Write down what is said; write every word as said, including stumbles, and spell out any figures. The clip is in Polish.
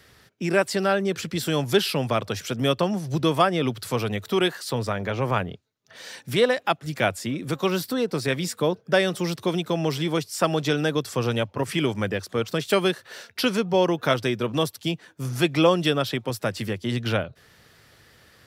Irracjonalnie przypisują wyższą wartość przedmiotom, w budowanie lub tworzenie których są zaangażowani. Wiele aplikacji wykorzystuje to zjawisko, dając użytkownikom możliwość samodzielnego tworzenia profilu w mediach społecznościowych czy wyboru każdej drobnostki w wyglądzie naszej postaci w jakiejś grze.